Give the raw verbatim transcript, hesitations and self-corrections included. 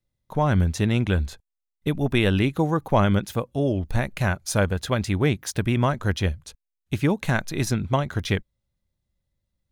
Requirement in England. It will be a legal requirement for all pet cats over twenty weeks to be microchipped. If your cat isn't microchipped,